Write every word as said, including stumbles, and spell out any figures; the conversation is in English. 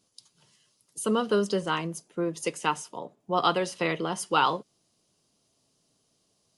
Some of those designs proved successful, while others fared less well.